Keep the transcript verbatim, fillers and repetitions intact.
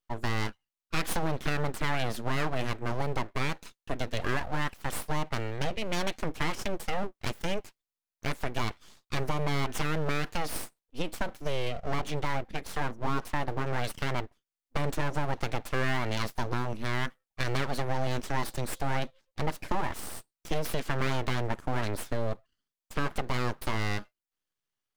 of uh, excellent commentary as well. We had Melinda Beck, who did the artwork for Slip, and maybe Manic Compression too, I think. I forget. And then uh, John Marcus, he took the legendary picture of Walter, the one where he's kind of bent over with the guitar and he has the long hair. And that was a really interesting story. And of course, Casey from Iodine Recordings, who talked about uh,